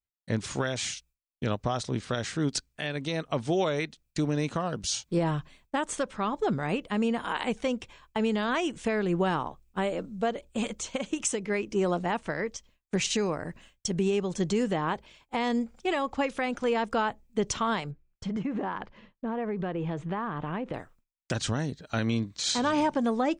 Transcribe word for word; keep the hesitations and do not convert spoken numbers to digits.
and fresh, you know, possibly fresh fruits. And again, avoid too many carbs. Yeah, that's the problem, right? I mean, I think, I mean, I eat fairly well, I, but it takes a great deal of effort, for sure, to be able to do that. And, you know, quite frankly, I've got the time to do that. Not everybody has that either. That's right. I mean, and I happen to like